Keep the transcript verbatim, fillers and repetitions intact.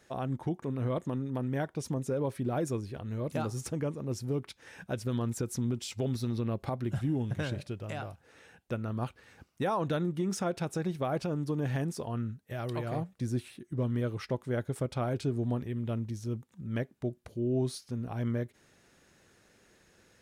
anguckt und hört, man, man merkt, dass man selber viel leiser sich anhört ja. und dass es dann ganz anders wirkt, als wenn man es jetzt mit Schwumms in so einer Public-Viewing-Geschichte dann, ja. da, dann da macht. Ja, und dann ging es halt tatsächlich weiter in so eine Hands-on-Area, okay. die sich über mehrere Stockwerke verteilte, wo man eben dann diese MacBook Pros, den iMac